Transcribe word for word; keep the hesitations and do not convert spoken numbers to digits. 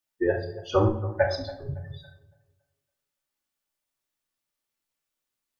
Son persas.